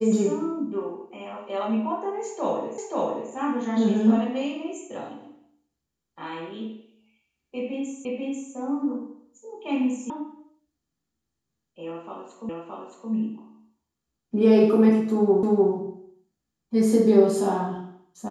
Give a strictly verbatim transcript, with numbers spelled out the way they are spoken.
Entendi. Quando ela ela me contando a história história, sabe, eu já achei a Uhum. história meio meio estranha. Aí, fiquei pens fiquei pensando: "Você não quer me ensinar?". Ela falou isso ela falou isso comigo. E aí, como é que tu tu recebeu essa essa